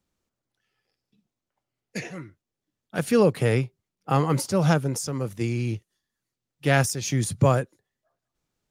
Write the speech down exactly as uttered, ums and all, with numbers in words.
I feel okay. Um, I'm still having some of the gas issues, but